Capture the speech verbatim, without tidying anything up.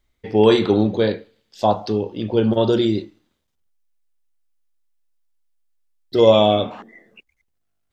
poi comunque fatto in quel modo lì a